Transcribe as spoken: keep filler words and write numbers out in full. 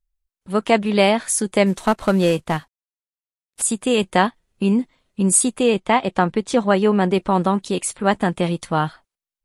Vocabulaire sous-thème trois Premier État. Cité-État, une. Une cité-État est un petit royaume indépendant qui exploite un territoire.